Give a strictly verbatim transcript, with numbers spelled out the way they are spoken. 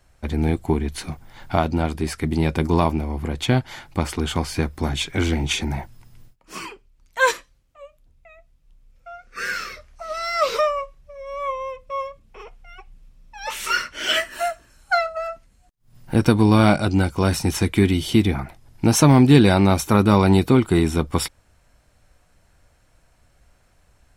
жареную курицу, а однажды из кабинета главного врача послышался плач женщины. Это была одноклассница Кюри Хирён. На самом деле она страдала не только из-за после